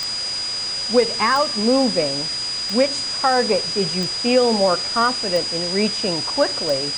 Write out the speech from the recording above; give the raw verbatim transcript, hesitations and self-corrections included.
Without moving, which target did you feel more confident in reaching quickly